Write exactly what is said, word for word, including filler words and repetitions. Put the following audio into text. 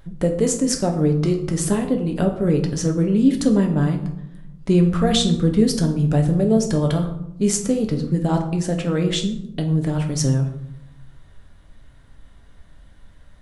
That this discovery did decidedly operate as a relief to my mind, the impression produced on me by the miller's daughter is stated without exaggeration and without reserve.